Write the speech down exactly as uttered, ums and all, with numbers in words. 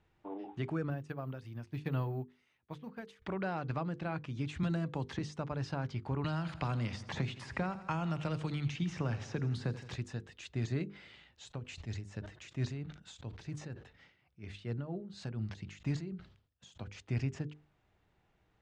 Děkujeme, ať se vám daří, naslyšenou. Posluchač prodá dva metráky ječmene po tři sta padesáti korunách, pán je z Třešťska a na telefonním čísle sedm set třicet čtyři, sto čtyřicet čtyři, sto třicet. Ještě jednou sedm tři čtyři, sto čtyřicet